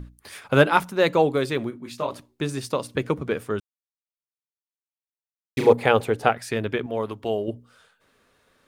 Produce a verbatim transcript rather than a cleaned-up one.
And then after their goal goes in, we, we start to, business starts to pick up a bit for us. More counter attacks in, a bit more of the ball.